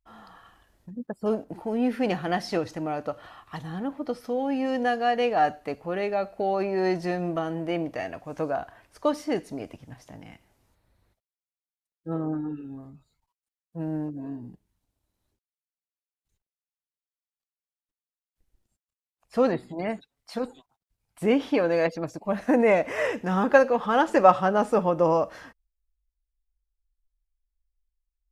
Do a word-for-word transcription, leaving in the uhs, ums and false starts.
なんかそう、こういうふうに話をしてもらうと、あ、なるほど、そういう流れがあって、これがこういう順番でみたいなことが少しずつ見えてきましたね。うん。うん。そうですね。ちょっと、ぜひお願いします。これはね、なかなか話せば話すほど、